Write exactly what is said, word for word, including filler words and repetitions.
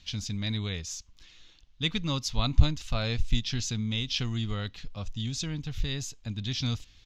directions in many ways. Liquid Notes one point five features a major rework of the user interface and additional